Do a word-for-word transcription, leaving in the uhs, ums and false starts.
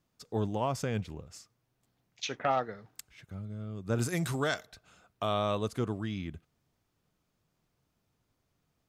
or Los Angeles? Chicago. Chicago. That is incorrect. Uh, let's go to Reed.